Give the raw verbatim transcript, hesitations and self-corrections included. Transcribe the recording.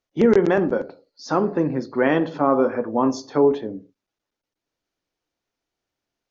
He remembered something his grandfather had once told him.